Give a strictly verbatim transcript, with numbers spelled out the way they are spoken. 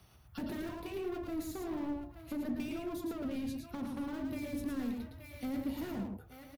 Adapting what they saw, and the Beatles noticed A Hard Day's Night and Help.